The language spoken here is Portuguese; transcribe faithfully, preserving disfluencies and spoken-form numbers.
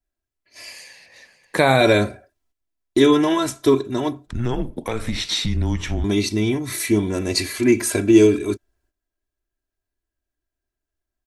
Cara, eu não, asto- não, não assisti no último mês nenhum filme na Netflix, sabia? Eu, eu-